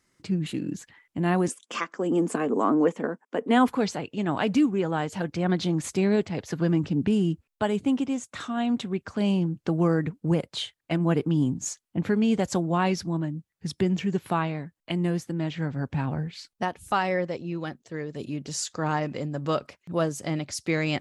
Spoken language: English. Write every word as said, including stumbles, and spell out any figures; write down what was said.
two shoes. And I was cackling inside along with her. But now, of course, I, you know, I do realize how damaging stereotypes of women can be. But I think it is time to reclaim the word witch and what it means. And for me, that's a wise woman who's been through the fire and knows the measure of her powers. That fire that you went through, that you describe in the book, was an experience